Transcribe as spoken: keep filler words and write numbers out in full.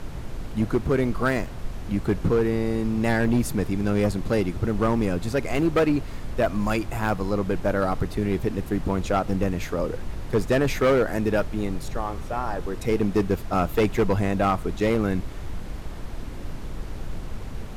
You could put in Grant. You could put in Aaron Nesmith, even though he hasn't played. You could put in Romeo. Just like anybody that might have a little bit better opportunity of hitting a three-point shot than Dennis Schroeder. Because Dennis Schroeder ended up being strong side, where Tatum did the uh, fake dribble handoff with Jalen.